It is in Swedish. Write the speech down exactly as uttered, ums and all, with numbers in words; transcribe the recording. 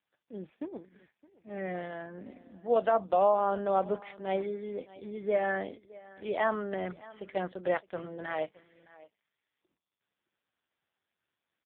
Mm-hmm. Eh, båda barn och vuxna i, i, i en sekvens och berättar om den här